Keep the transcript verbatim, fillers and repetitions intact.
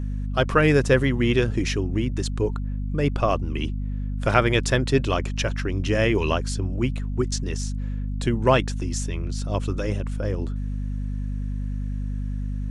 I pray that every reader who shall read this book may pardon me for having attempted, like a chattering jay or like some weak witness, to write these things after they had failed.